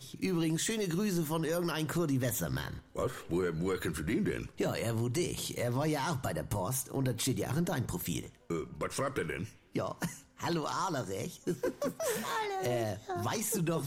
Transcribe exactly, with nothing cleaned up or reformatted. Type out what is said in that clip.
Übrigens, schöne Grüße von irgendein Kurdi Wässermann. Was? Woher, woher kennst du den denn? Ja, er wo dich. Er war ja auch bei der Post und das steht ja auch in deinem Profil. Äh, was schreibt er denn? Ja, hallo Ahlerich. äh, weißt du doch,